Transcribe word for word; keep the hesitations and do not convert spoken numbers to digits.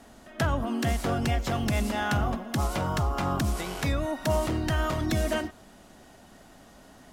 Đau hôm nay tôi nghe trong nghẹn ngào.